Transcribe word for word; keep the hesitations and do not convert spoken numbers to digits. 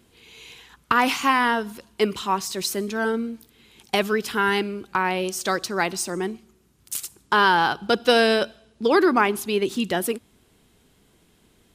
I have imposter syndrome every time I start to write a sermon. Uh, but the Lord reminds me that he doesn't